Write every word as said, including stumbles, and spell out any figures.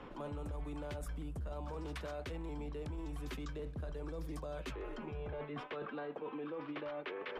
Man, none of we not speak, and money talk. Enemy, them easy, if he dead, cause them love you back. Me in the spotlight, but me love you, dog.